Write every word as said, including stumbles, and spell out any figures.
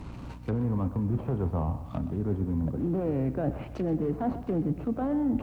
결혼이 그만큼 늦춰져서 이루어지고 있는 거죠. 네, 그러니까 지금 이제 사십 대 이제 초반